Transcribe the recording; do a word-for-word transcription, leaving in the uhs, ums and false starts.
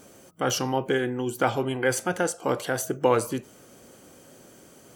و شما به نوزدهمین قسمت از پادکست بازدید